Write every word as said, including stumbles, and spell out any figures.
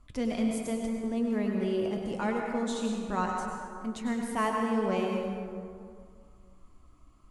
An instant lingeringly at the article she had brought, and turned sadly away.